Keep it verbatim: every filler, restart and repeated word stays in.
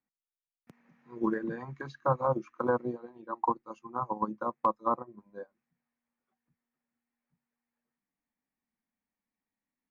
Gure lehen kezka da Euskal Herriaren iraunkortasuna hogeita batgarren mendean.